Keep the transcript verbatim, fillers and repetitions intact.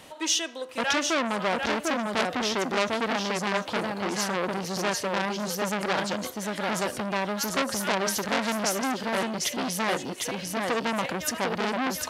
A čo sa magyar píše blokirane znaky, koji su od izuzetne važnosti za građane, za Fendarovskog stali su građani svih radničkih zajednica. To je demokratska vrijednost